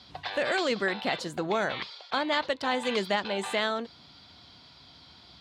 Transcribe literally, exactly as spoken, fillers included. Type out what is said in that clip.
The early bird catches the worm. Unappetizing as that may sound,